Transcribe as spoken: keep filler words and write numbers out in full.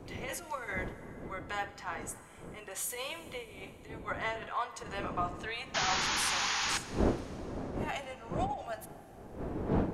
to his word were baptized. In the same day, there were added unto them about three thousand souls. Yeah, and in Romans,